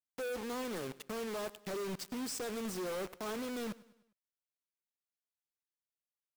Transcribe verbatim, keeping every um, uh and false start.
Ford Niner, turn left heading two seventy, climbing in